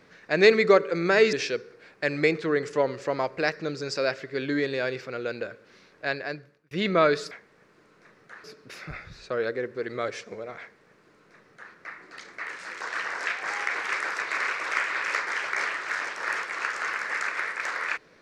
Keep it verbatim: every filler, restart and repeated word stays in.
And then we got amazing leadership and mentoring from, from our platinums in South Africa, Louis and Leonie van der Linde. And, and the most, sorry, I get a bit emotional when I,